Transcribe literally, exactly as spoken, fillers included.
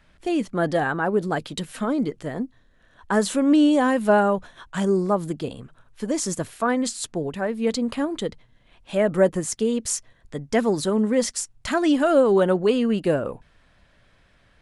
Faith, madame, I would like you to find it, then. As for me, I vow, I love the game, for this is the finest sport I have yet encountered. Hairbreadth escapes, the devil's own risks, tally-ho, and away we go.